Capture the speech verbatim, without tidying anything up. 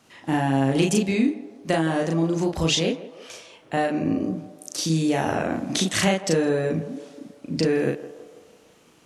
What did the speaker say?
euh, les débuts d'un, de mon nouveau projet euh, qui, euh, qui traite euh, de